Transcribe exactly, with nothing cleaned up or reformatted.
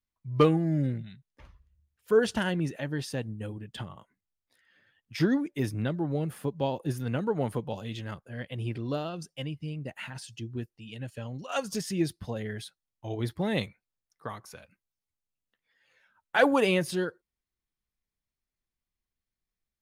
Boom. First time he's ever said no to Tom. Drew is number one football is the number one football agent out there, and he loves anything that has to do with the N F L and loves to see his players always playing, Gronk said. I would answer